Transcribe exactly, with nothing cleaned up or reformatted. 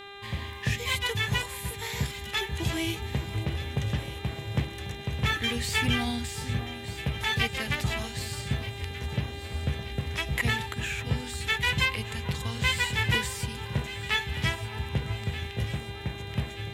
Juste pour faire du bruit. Le silence est atroce. Quelque chose est atroce aussi.